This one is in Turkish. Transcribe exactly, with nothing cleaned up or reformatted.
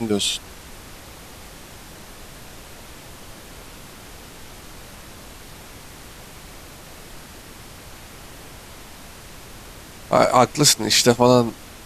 diyorsun. Ha- Haklısın işte falan.